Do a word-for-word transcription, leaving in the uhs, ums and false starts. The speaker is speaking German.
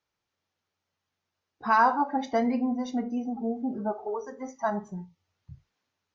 Paare verständigen sich mit diesen Rufen über große Distanzen.